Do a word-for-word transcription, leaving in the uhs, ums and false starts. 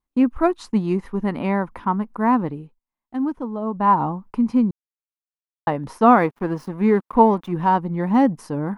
He approached the youth with an air of comic gravity, and with a low bow continued, "I am sorry for the severe cold you have in your head, sir.